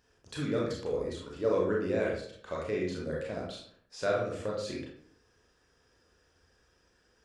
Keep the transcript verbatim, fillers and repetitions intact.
The two youngest boys, with yellow ribbieres, cockades in their caps, sat in the front seat.